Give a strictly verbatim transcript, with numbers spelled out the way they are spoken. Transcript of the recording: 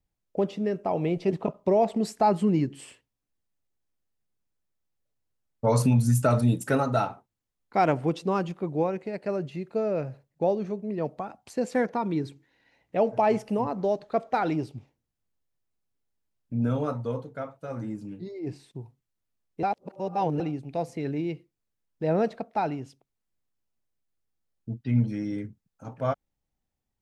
Continentalmente, ele fica próximo dos Estados Unidos. Próximo dos Estados Unidos, Canadá. Cara, vou te dar uma dica agora, que é aquela dica igual do Jogo do Milhão, pra pra você acertar mesmo. É um país que não adota o capitalismo. Não adota o capitalismo. Isso. Ele adota o neoliberalismo. Então, assim, ele, ele é anticapitalismo. Entendi. Rapaz,